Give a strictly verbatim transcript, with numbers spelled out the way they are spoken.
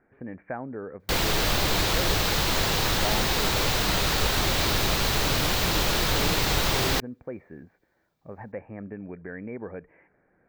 and founder of the and places of the Hamden Woodbury neighborhood.